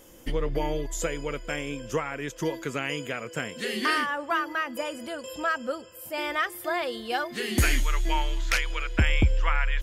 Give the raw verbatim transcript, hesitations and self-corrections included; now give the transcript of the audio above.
What I won't say what a thing, drive this truck cause I ain't got a tank. Yeah, yeah. I rock my Daisy Dukes, my boots, and I slay, yo. Yeah, yeah. Say what I won't, say what a thing, drive this